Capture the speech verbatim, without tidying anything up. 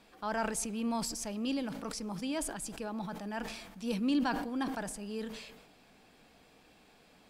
Ahora recibimos seis mil en los próximos días, así que vamos a tener diez mil vacunas para seguir